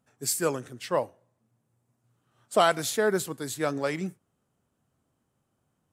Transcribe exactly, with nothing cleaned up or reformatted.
is still in control. So I had to share this with this young lady.